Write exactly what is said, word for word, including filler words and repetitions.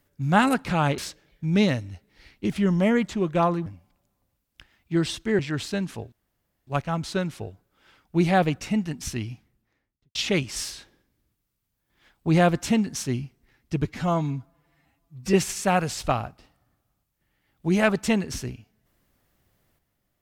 Malachi, men, if you're married to a godly woman, your spirit, you're sinful, like I'm sinful. We have a tendency to chase. We have a tendency to become dissatisfied. We have a tendency